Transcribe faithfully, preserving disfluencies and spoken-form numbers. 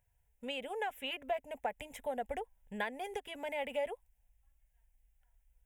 మీరు నా ఫీడ్బ్యాక్ని పట్టించుకోనప్పుడు నన్నెందుకు ఇమ్మని అడిగారు?